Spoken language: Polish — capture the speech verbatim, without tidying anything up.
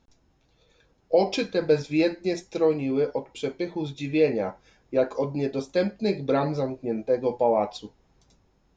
"Oczy te bezwiednie stroniły od przepychu zdziwienia, jak od niedostępnych bram zamkniętego pałacu."